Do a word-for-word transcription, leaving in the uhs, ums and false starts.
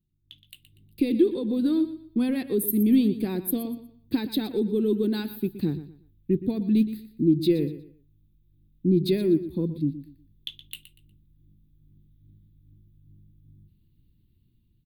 Kedu obodo nwere osimiri nke atọ kacha ogologo n'Africa? Republic Niger. Niger Republic.